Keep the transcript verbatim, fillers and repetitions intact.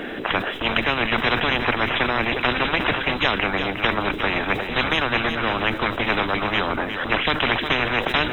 indicando gli operatori internazionali a non mettersi in viaggio nell'interno del paese, nemmeno nelle zone colpite dall'alluvione. Di fatto le spese